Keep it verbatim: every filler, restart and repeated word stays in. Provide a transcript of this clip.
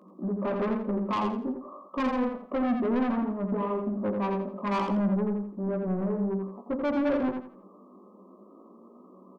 do saber ser pálido, para estender mais uma viagem, para ficar um dia, um mês, eu queria ir.